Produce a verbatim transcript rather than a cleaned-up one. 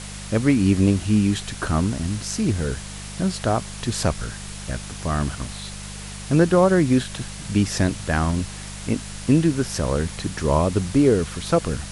Every evening he used to come and see her, and stop to supper at the farmhouse. And the daughter used to be sent down in, into the cellar to draw the beer for supper.